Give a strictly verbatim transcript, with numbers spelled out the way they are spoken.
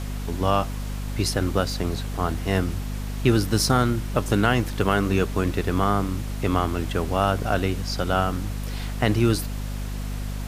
Allah, peace and blessings upon him. He was the son of the ninth divinely appointed Imam, Imam al-Jawad alayhi salam, and he was